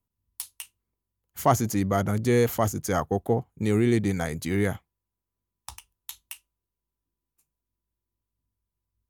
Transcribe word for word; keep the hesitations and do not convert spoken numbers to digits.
Fásitì Ìbàdàn jẹ́ fásitì àkọ́kọ́ ní orílẹ̀-èdè Nàìjíríà.